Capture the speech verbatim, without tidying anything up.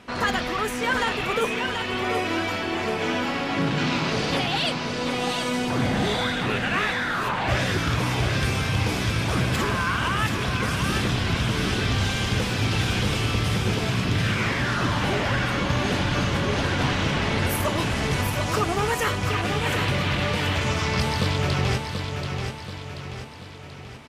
ただ殺し合うなんてこと。このままじゃ。